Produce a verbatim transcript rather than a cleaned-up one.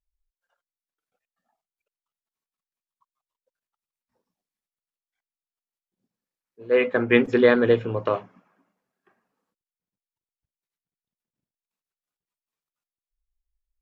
اللي كان بينزل يعمل ايه في المطاعم؟